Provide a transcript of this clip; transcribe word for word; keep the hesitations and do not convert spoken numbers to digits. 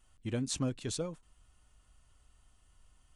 You don't smoke yourself?